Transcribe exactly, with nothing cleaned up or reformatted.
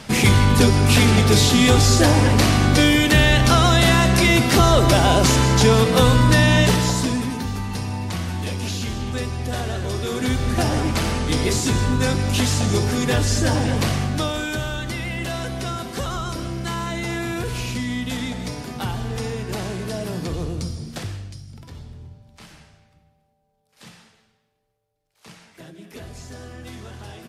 きとしよさ胸を焼き焦らす情熱抱きしめたら踊るかいイエスのキスをくださいもう二度とこんな夕日に会えないだろう髪飾りは